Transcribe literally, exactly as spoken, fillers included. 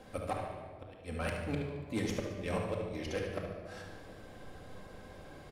Gemeinden, die entsprechende Antwort gestellt haben.